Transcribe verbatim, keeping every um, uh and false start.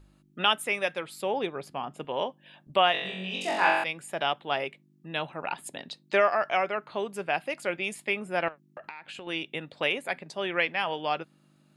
I'm not saying that they're solely responsible, but you need to have things set up like no harassment. There are are there codes of ethics? Are these things that are actually in place? I can tell you right now, a lot of